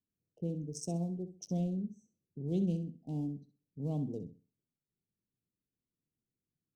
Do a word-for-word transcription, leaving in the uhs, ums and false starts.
came the sound of trains ringing and rumbling.